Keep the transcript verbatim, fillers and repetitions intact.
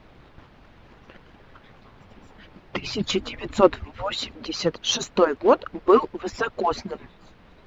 тысяча девятьсот восемьдесят шестой год был високосным.